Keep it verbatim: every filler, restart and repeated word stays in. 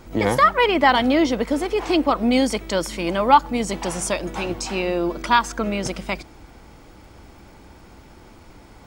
Yeah. It's not really that unusual, because if you think what music does for you, you know, rock music does a certain thing to you, classical music affects